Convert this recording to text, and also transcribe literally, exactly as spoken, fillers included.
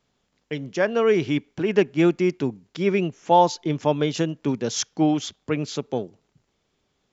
In January, he pleaded guilty to giving false information to the school's principal.